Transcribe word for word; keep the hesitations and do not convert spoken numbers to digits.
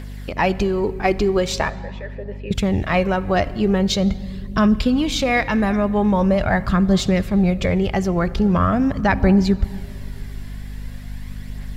I do I do wish that for sure for the future, and I love what you mentioned. Um, can you share a memorable moment or accomplishment from your journey as a working mom that brings you